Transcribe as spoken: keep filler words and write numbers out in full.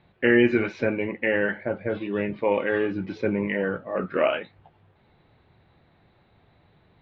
Areas of ascending air have heavy rainfall, areas of descending air are dry.